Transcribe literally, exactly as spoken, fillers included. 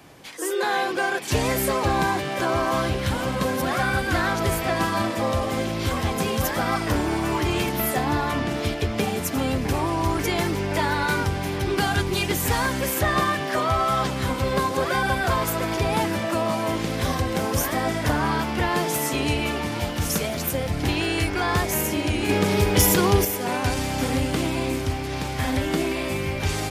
Знаю, город есть золотой, куда однажды с тобой ходить по улицам, и петь мы будем там. Город в небесах высоко, но куда попасть так легко. Просто попроси, в сердце пригласи Иисуса.